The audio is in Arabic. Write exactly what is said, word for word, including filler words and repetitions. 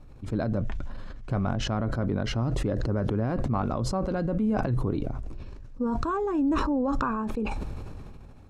في الأدب، كما شارك بنشاط في التبادلات مع الأوساط الأدبية الكورية. وقال إنه وقع في